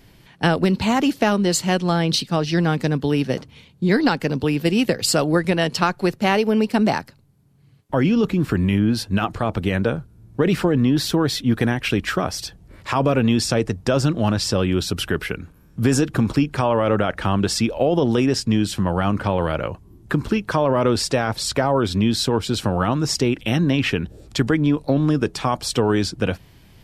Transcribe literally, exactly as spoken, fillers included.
Uh, when Patty found this headline, she calls, "You're not going to believe it." You're not going to believe it either. So we're going to talk with Patty when we come back. Are you looking for news, not propaganda? Ready for a news source you can actually trust? How about a news site that doesn't want to sell you a subscription? Visit complete colorado dot com to see all the latest news from around Colorado. Complete Colorado's staff scours news sources from around the state and nation to bring you only the top stories that affect